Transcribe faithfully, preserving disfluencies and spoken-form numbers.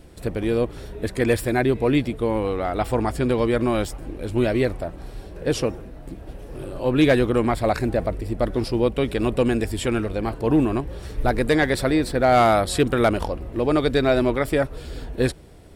Este periodo es que el escenario político, la, la formación de gobierno es, es muy abierta. Eso obliga, yo creo, más a la gente a participar con su voto y que no tomen decisiones los demás por uno, ¿no? La que tenga que salir será siempre la mejor. Lo bueno que tiene la democracia es